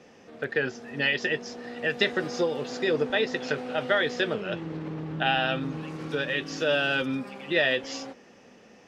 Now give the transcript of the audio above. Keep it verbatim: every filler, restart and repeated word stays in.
because you know it's it's a different sort of skill. The basics are, are very similar, um, but it's um, yeah, it's